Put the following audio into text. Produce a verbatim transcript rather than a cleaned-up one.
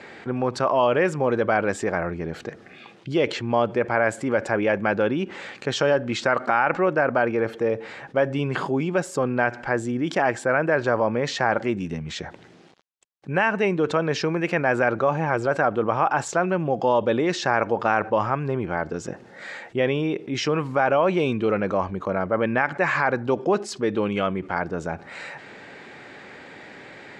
متعارض مورد بررسی قرار گرفته. یک، ماده پرستی و طبیعت مداری که شاید بیشتر غرب رو در بر گرفته و دینخویی و سنت پذیری که اکثرا در جوامع شرقی دیده میشه. نقد این دوتا نشون میده که نظرگاه حضرت عبدالبها اصلا به مقابله شرق و غرب با هم نمیپردازه. یعنی ایشون ورای این دو رو نگاه میکنن و به نقد هر دو قطب دنیا میپردازن.